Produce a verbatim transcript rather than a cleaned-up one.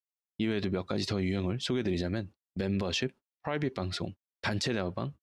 이외에도 몇 가지 더 유형을 소개해드리자면 멤버십, 프라이빗 방송, 단체 대화방,